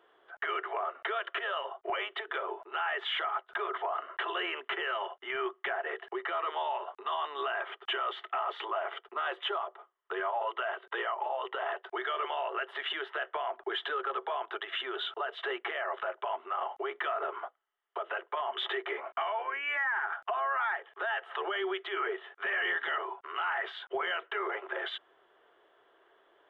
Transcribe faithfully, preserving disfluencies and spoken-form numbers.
Good one. Good kill. Way to go. Nice shot. Good one. Clean kill. You got it. We got them all. None left. Just us left. Nice job. They are all dead. They are all dead. We got them all. Let's defuse that bomb. We still got a bomb to defuse. Let's take care of that bomb now. We got him. But that bomb's ticking. Oh yeah! Alright. That's the way we do it. There you go. Nice. We're doing this.